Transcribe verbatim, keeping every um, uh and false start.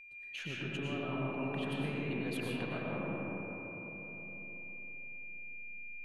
শুধু জুয়া না, অন্য কোনো কিছুতেই ইনভেস্ট করতে পারো।